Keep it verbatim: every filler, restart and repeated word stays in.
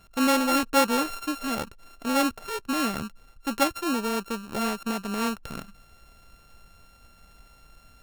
and then when it did lost his head, and went quite mad, forgetting the words of wise Mother Magpie.